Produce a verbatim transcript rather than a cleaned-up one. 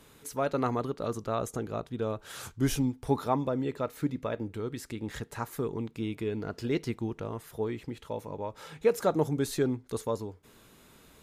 Jetzt weiter nach Madrid, also da ist dann gerade wieder ein bisschen Programm bei mir, gerade für die beiden Derbys gegen Getafe und gegen Atletico, da freue ich mich drauf, aber jetzt gerade noch ein bisschen, das war so